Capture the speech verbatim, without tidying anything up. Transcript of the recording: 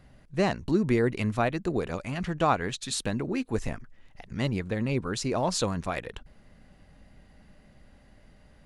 Then Bluebeard invited the widow and her daughters to spend a week with him, and many of their neighbors he also invited.